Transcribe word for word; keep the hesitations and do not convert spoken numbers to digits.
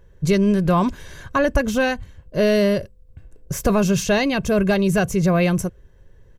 Dzienny Dom, ale także y, stowarzyszenia czy organizacje działające